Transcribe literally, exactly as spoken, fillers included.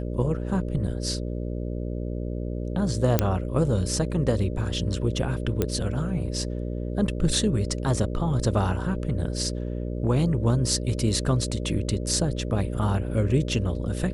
or happiness, as there are other secondary passions which afterwards arise, and pursue it as a part of our happiness, when once it is constituted such by our original affection.